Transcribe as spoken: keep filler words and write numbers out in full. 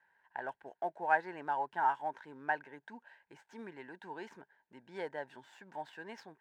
Alors pour encourager les Marocains à rentrer malgré tout et stimuler le tourisme, des billets d'avion subventionnés sont